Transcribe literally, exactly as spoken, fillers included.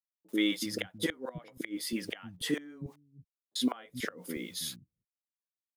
trophies. He's got two Raj trophies. He's got two Smythe trophies.